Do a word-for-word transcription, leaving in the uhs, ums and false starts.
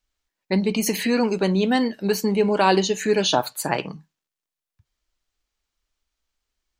Wenn wir diese Führung übernehmen, müssen wir moralische Führerschaft zeigen.